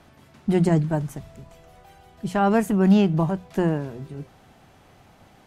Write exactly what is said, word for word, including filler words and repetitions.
जो जज बन सकती थी। पेशावर से बनी एक बहुत जो